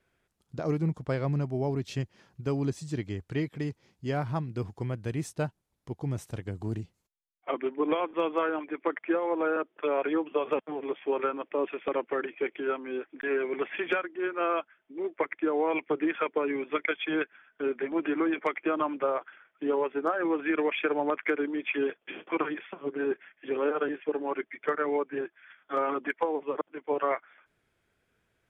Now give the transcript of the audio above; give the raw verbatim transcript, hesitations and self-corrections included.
د اوریدونکو پیغامونه به واوري چې د ولسی جرګې پریکړې یا هم د حکومت دریسته په کومه سترګه ګوري. حبیب الله زازا یم د پکتیا ولایت اریوب زازا ولسوالۍ نه تاسو سره پړی کې د ولسی جرګې نه مو پکتیاوال په دې خپه یو ځکه چې د مو د لوی پکتیا نام د یوازینی وزیر وشیر محمد کریمی چې رئیس د جلای رئیس ورموري پیکړه و د دفاع وزارت لپاره